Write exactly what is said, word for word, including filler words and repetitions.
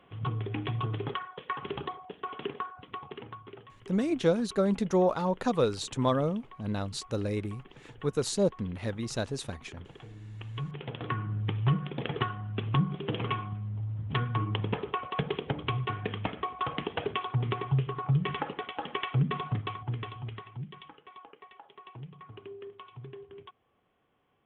"The Major is going to draw our covers tomorrow," announced the lady, with a certain heavy satisfaction.